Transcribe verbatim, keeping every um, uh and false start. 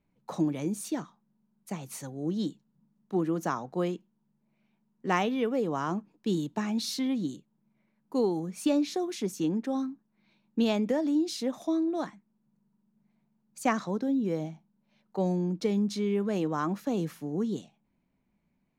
恐人笑，在此无益，不如早归。来日魏王必班师矣，故先收拾行装，免得临时慌乱。”夏侯惇曰：“公真知魏王废服也。”